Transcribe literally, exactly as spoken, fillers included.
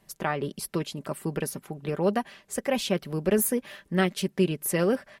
Австралии источников выбросов углерода сокращать выбросы на четыре целых